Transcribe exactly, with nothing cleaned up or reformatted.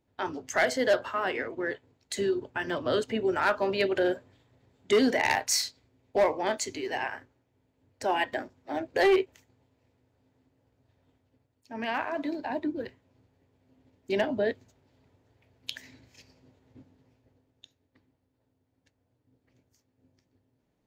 I'm gonna price it up higher. Where to, I know most people not gonna be able to do that or want to do that. So I don't update. I mean, I, I do, I do it, you know, but